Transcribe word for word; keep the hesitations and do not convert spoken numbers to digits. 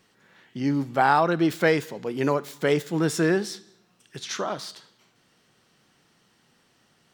You vow to be faithful, but you know what faithfulness is? It's trust.